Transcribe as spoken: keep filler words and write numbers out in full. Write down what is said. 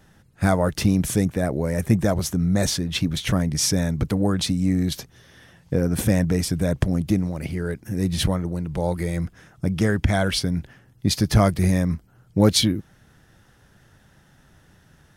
have our team think that way. I think that was the message he was trying to send, but the words he used, uh, the fan base at that point didn't want to hear it. They just wanted to win the ball game. Like Gary Patterson used to talk to him, what's your,